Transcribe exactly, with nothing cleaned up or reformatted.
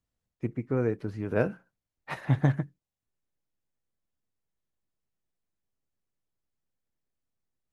típico de tu ciudad.